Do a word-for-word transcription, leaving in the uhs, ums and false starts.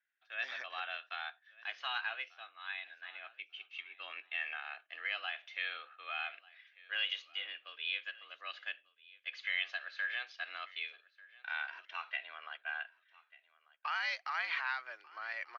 So that's like a lot of. Uh, I saw at least online, and I knew a few, few people in in, uh, in real life too, who um, really just didn't believe that the liberals could experience that resurgence. I don't know if you uh, have talked to anyone like that. I I haven't. My